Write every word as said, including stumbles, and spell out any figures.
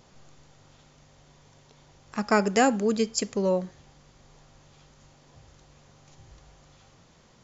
а когда будет тепло